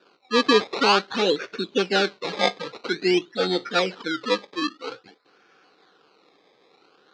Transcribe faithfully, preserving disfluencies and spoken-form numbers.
This is called paste to provoke the helper to do penetration testing.